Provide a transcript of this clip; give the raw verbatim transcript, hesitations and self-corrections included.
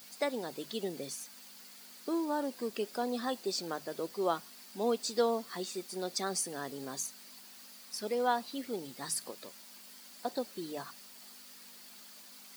したりができるんです。運悪く血管に入ってしまった毒はもう一度排泄のチャンスがあります。それは皮膚に出すこと。アトピーや